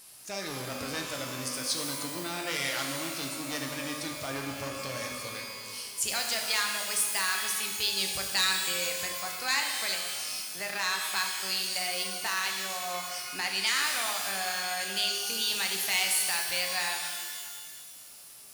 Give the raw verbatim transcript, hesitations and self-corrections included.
Lo rappresenta l'amministrazione comunale al momento in cui viene benedetto il palio di Porto Ercole. Sì, oggi abbiamo questo impegno importante per Porto Ercole, verrà fatto il, il palio marinaro eh, nel clima di festa per